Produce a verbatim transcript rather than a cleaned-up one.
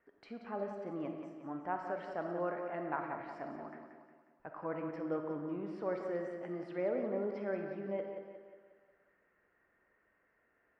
two Palestinians, Montasser Samur and Maher Samur. According to local news sources, an Israeli military unit